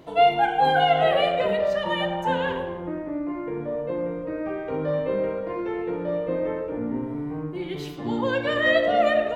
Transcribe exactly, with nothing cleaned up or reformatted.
Ich folge dir